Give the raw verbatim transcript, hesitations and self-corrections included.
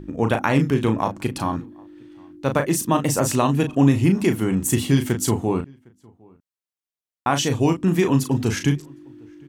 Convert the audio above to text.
oder Einbildung abgetan. Dabei ist man es als Landwirt ohnehin gewöhnt, sich Hilfe zu holen. Asche holten wir uns Unterstützung